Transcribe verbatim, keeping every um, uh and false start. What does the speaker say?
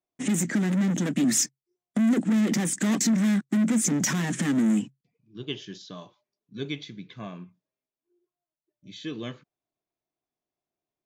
physical and mental abuse. And look where it has gotten her and this entire family. Look at yourself. Look at you become. You should learn from